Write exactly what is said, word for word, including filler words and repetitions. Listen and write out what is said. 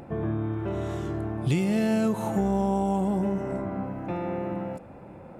烈火